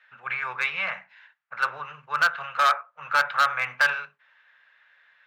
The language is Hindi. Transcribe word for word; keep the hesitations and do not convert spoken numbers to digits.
बुरी हो गई हैं, मतलब उन वो ना उनका उनका थोड़ा मेंटल